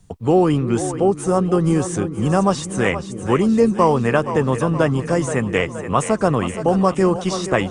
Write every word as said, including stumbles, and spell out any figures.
ボーイングスポーツ&ニュースに生出演。五輪連覇を狙って臨んだにかい戦でまさかの一本負けを喫した